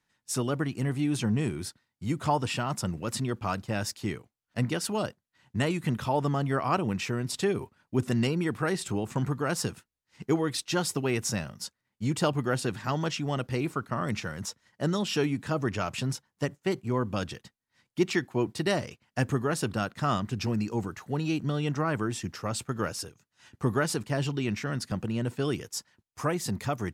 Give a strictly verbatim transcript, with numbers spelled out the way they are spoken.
Celebrity interviews or news, you call the shots on what's in your podcast queue. And guess what? Now you can call them on your auto insurance too with the Name Your Price tool from Progressive. It works just the way it sounds. You tell Progressive how much you want to pay for car insurance, and they'll show you coverage options that fit your budget. Get your quote today at Progressive dot com to join the over twenty-eight million drivers who trust Progressive. Progressive Casualty Insurance Company and Affiliates. Price and coverage.